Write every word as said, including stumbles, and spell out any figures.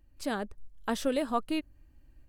চাঁদ আসলে হকির